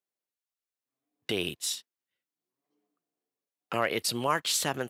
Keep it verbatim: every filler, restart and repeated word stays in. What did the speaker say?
dates. All right, it's March seventh,